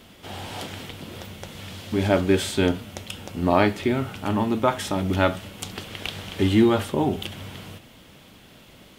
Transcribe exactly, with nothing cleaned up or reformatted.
we have this uh, knight here, and on the back side we have a U F O.